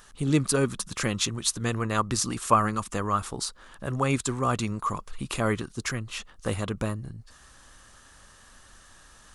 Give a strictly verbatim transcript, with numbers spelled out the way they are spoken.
He limped over to the trench in which the men were now busily firing off their rifles, and waved a riding crop he carried at the trench they had abandoned.